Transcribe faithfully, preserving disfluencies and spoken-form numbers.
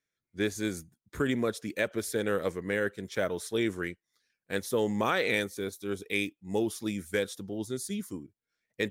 This is pretty much the epicenter of American chattel slavery. And so my ancestors ate mostly vegetables and seafood. And